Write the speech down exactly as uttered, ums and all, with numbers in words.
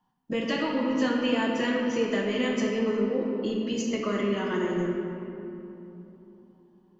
Bertako gurutza handia atzean utzi eta beherantz egingo dugu ipizteko herrira garaino.